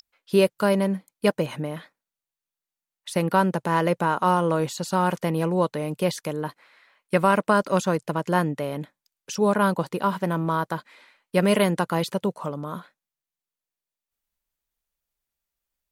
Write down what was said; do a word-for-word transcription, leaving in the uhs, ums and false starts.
hiekkainen ja pehmeä. Sen kantapää lepää aalloissa saarten ja luotojen keskellä, ja varpaat osoittavat länteen, suoraan kohti Ahvenanmaata ja meren takaista Tukholmaa.